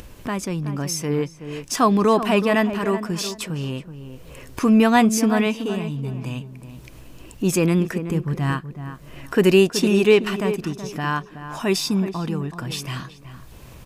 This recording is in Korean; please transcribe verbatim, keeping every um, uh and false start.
빠져 있는 것을 처음으로 발견한 바로 그 시초에 분명한 증언을 해야 했는데 이제는 그때보다 그들이 진리를 받아들이기가 훨씬 어려울 것이다.